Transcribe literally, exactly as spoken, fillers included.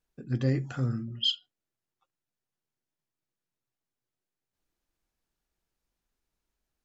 at the date poems.